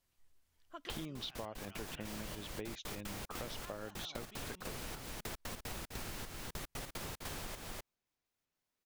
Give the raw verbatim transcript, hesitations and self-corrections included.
Keenspot Entertainment is based in Cresbard, South Dakota.